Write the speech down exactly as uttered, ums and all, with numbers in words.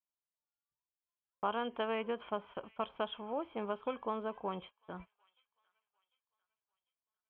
по рен тв идет форсаж восемь во сколько он закончится